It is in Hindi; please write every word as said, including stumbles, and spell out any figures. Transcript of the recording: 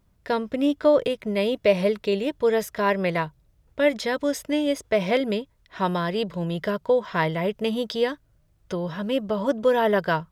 कंपनी को एक नई पहल के लिए पुरस्कार मिला पर जब उसने इस पहल में हमारी भूमिका को हाइलाइट नहीं किया तो हमें बहुत बुरा लगा।